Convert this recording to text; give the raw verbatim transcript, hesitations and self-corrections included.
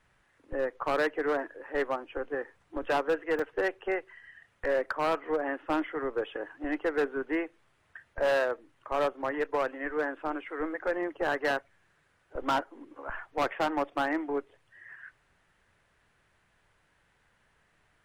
کارهایی که رو حیوان شده مجوز گرفته که کار رو انسان شروع بشه. یعنی که به زودی کارآزمایی بالینی رو انسان شروع میکنیم که اگر واکسن مطمئن بود